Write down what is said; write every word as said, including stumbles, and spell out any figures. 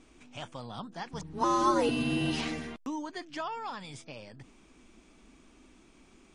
Heffalump, that was Wally. Who with a jar on his head?